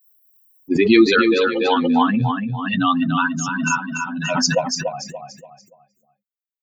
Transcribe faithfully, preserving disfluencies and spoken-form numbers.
The videos are available online and on the Mac